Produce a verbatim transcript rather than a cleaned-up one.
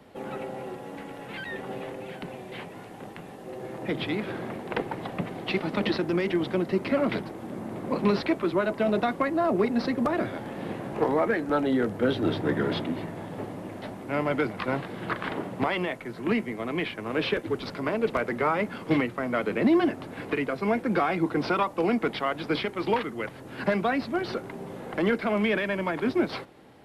Hey, Chief. Chief, I thought you said the Major was going to take care of it. Well, the skipper's right up there on the dock right now, waiting to say goodbye to her. Well, that ain't none of your business, Nagurski. None of my business, huh? My neck is leaving on a mission on a ship which is commanded by the guy who may find out at any minute that he doesn't like the guy who can set off the limpet charges the ship is loaded with, and vice versa. And you're telling me it ain't any of my business?